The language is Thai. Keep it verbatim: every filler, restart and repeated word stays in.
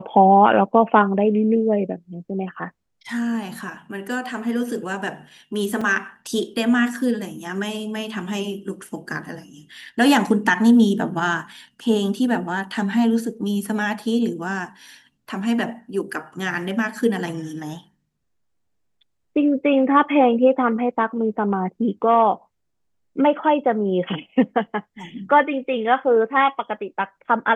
เพราะแล้วก็ฟังได้เรื่อยๆแบบนี้ใช่ไหมคะใช่ค่ะมันก็ทำให้รู้สึกว่าแบบมีสมาธิได้มากขึ้นอะไรอย่างเงี้ยไม่ไม่ทำให้หลุดโฟกัสอะไรอย่างเงี้ยแล้วอย่างคุณตั๊กนี่มีแบบว่าเพลงที่แบบว่าทำให้รู้สึกมีสมาธิหรือว่าทำให้แบบอยู่กับงานได้มากขึ้นอะไรอย่างนี้ไหมจริงๆถ้าเพลงที่ทำให้ตั๊กมีสมาธิก็ไม่ค่อยจะมีค่ะ ก็จริงๆก็คือถ้าปกติตักทำอะ